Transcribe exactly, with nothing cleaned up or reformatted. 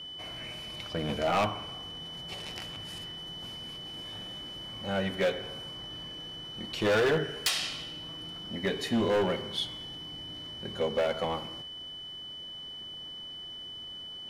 Clean it out. Now you've got your carrier. You've got two O-rings that go back on.